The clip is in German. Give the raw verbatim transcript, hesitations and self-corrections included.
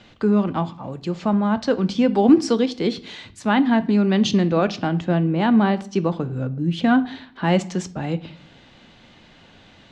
gehören auch Audioformate und hier brummt so richtig. Zweieinhalb Millionen Menschen in Deutschland hören mehrmals die Woche Hörbücher, heißt es bei